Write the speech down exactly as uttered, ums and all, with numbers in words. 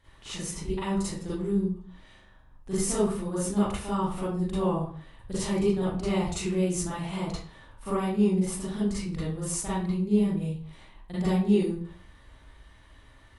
just to be out of the room. The sofa was not far from the door, but I did not dare to raise my head, for I knew Mister Huntingdon was standing near me, and I knew